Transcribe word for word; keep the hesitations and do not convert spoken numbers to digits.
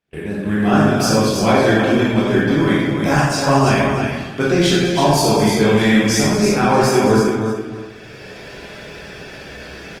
and remind themselves why they're doing what they're doing, that's fine. But they should also be donating some of the hours that were